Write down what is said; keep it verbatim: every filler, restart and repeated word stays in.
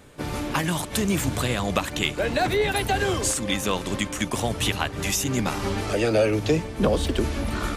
Alors tenez-vous prêts à embarquer. Le navire est à nous! Sous les ordres du plus grand pirate du cinéma. Rien à ajouter? Non, c'est tout.